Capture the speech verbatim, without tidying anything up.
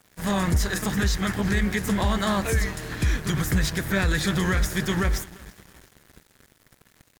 Wand ist doch nicht mein Problem, geh zum Ohrenarzt. Du bist nicht gefährlich und du rappst, wie du rappst.